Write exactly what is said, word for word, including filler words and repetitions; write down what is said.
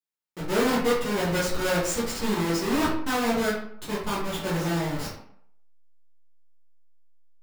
The brilliant victory of this crew of sixteen was not, however, to accomplish the desires.